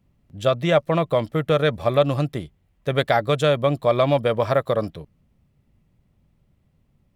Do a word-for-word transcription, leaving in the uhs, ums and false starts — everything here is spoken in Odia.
ଯଦି ଆପଣ କମ୍ପ୍ୟୁଟରରେ ଭଲ ନୁହଁନ୍ତି, ତେବେ କାଗଜ ଏବଂ କଲମ ବ୍ୟବହାର କରନ୍ତୁ ।